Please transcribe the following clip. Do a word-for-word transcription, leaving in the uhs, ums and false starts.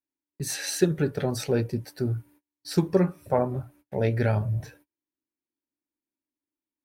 is simply translated to "Super Fun Playground".